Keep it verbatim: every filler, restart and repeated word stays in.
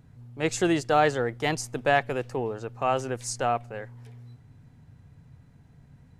Make sure these dies are against the back of the tool. There's a positive stop there.